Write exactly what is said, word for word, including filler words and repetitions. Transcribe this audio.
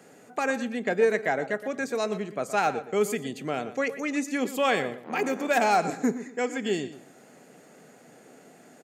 Para de brincadeira, cara. O que aconteceu lá no vídeo passado foi o seguinte, mano. Foi o início de um sonho, mas deu tudo errado. É o seguinte...